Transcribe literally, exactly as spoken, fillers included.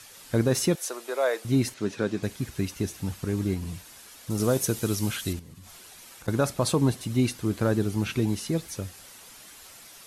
Когда сердце выбирает действовать ради таких-то естественных проявлений, называется это размышлением. Когда способности действуют ради размышлений сердца,